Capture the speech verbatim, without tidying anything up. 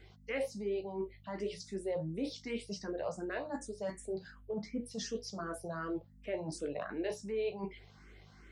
Deswegen halte ich es für sehr wichtig, sich damit auseinanderzusetzen und Hitzeschutzmaßnahmen kennenzulernen. Deswegen